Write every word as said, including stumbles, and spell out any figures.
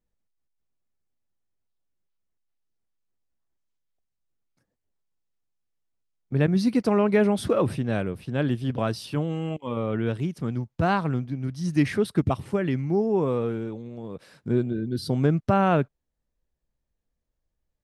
Mais la musique est un langage en soi, au final. Au final, les vibrations, euh, le rythme nous parlent, nous, nous disent des choses que parfois les mots euh, ont- ne, ne- ne sont même pas.